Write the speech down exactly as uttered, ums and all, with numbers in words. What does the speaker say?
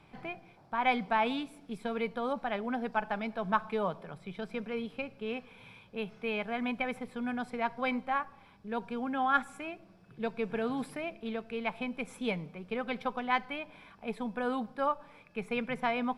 para el país y sobre todo para algunos departamentos más que otros. Y yo siempre dije que este, realmente a veces uno no se da cuenta lo que uno hace, lo que produce y lo que la gente siente. Y creo que el chocolate es un producto que siempre sabemos